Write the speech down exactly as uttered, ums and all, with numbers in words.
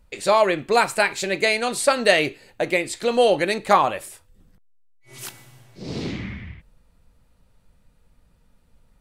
are in blast action again on Sunday against Glamorgan in Cardiff.